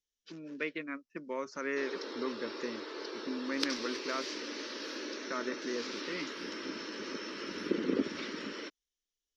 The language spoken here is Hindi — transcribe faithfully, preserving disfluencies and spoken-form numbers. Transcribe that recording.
मुंबई के नाम से बहुत सारे लोग डरते हैं, क्योंकि मुंबई में वर्ल्ड क्लास सारे प्लेयर्स होते हैं।